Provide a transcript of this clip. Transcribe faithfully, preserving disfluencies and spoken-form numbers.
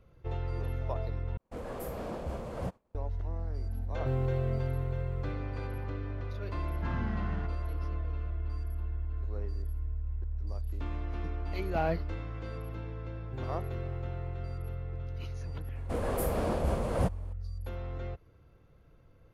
Fucking offline. Fuck. Sweet. Lazy. Lucky. Eli. Huh?